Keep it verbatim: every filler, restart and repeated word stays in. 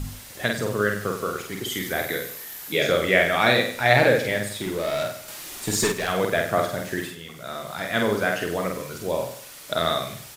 pencil her in for first because she's that good. Yeah. So yeah, no, I, I had a chance to uh, to sit down with that cross country team. Uh, I, Emma was actually one of them as well. Um,